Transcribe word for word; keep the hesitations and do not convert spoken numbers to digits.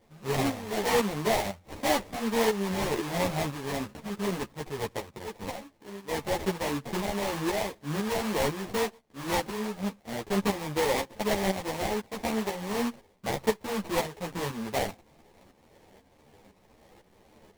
그랬는데 해외상대인을 응원하기 위한 캠페인도 펼쳐졌다고 들었지만 어쨌든 이 지난해에 이 년 연속 이어진 캠페인인데 촬영을 하려면 해상대인 마케팅 지원 캠페인입니다.